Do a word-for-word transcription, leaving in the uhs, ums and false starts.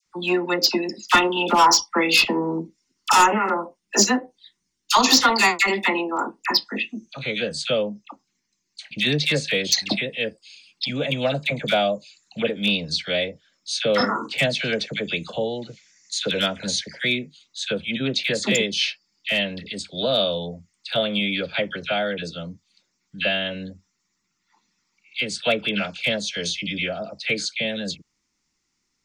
you were to find needle aspiration. Uh, I don't know. Is it ultrasound guided fine needle aspiration? Okay, good. So you do the T S H. If you and you want to think about what it means, right? So uh-huh. cancers are typically cold, so they're not going to secrete. So if you do a T S H and it's low, telling you you have hyperthyroidism, then it's likely not cancer. So you do the uptake scan as